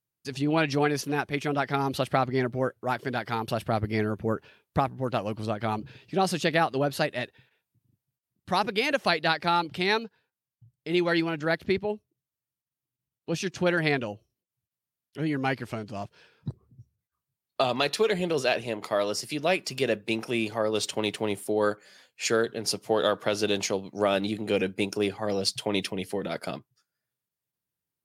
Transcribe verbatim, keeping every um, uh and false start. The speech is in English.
If you want to join us in that, patreon.com slash propaganda report, rockfin.com slash propaganda report, propreport dot locals dot com. You can also check out the website at propaganda fight dot com. Cam, anywhere you want to direct people? What's your Twitter handle? I think your microphone's off. Uh, my Twitter handle is at Ham Carlos. If you'd like to get a Binkley Harless twenty twenty-four shirt and support our presidential run, you can go to binkley harless twenty twenty-four dot com.